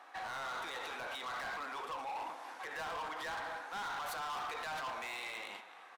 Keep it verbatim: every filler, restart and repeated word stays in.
Ha, tu yang tu lelaki makan penduduk semua kedah berhujah. Ha, masa kedah Somni.